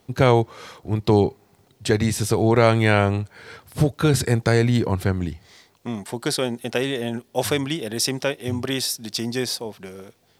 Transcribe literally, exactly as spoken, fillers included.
kau untuk jadi seseorang yang focus entirely on family? Hmm, focus on entirely and of family, at the same time embrace the changes of the